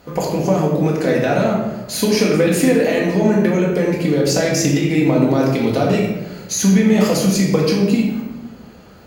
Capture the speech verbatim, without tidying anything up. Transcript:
पख्तूनख्वा हुकूमत का इदारा social welfare and women development की वेबसाइट से ली गई मालूमात के मुताबिक सूबे में खसूसी बच्चों की